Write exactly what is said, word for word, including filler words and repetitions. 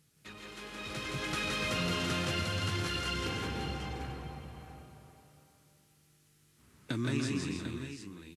Amazingly, amazingly.